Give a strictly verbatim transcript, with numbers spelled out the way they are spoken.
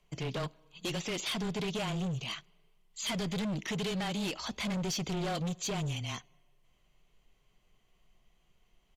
들도 이것을 사도들에게 알리니라. 사도들은 그들의 말이 허탄한 듯이 들려 믿지 아니하나